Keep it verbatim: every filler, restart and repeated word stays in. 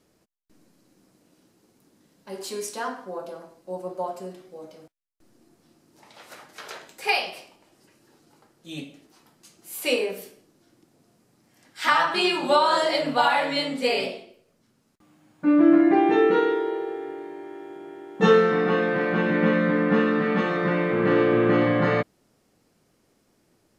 I choose tap water over bottled water. Think. Eat. Save. Happy World Environment Day!